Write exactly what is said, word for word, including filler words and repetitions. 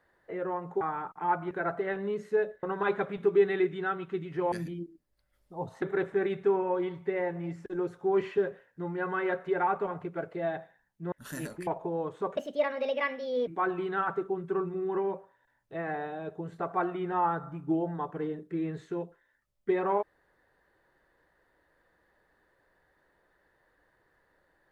ero ancora abile a tennis, non ho mai capito bene le dinamiche di gioco, quindi ho sempre preferito il tennis, lo squash non mi ha mai attirato, anche perché non gioco, so che si tirano delle grandi pallinate contro il muro eh, con sta pallina di gomma, penso, però